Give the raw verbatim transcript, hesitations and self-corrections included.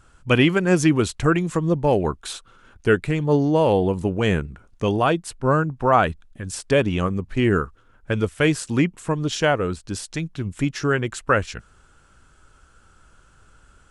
But even as he was turning from the bulwarks, there came a lull of the wind. The lights burned bright and steady on the pier, and the face leaped from the shadows, distinct in feature and expression.